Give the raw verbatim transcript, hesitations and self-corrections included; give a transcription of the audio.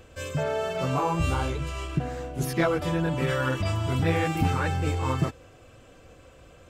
The long night, the skeleton in the mirror, the man behind me on the